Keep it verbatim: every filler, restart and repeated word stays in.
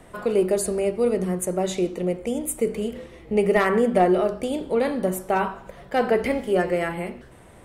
को लेकर सुमेरपुर विधानसभा क्षेत्र में तीन स्थिति निगरानी दल और तीन उड़न दस्ता का गठन किया गया है।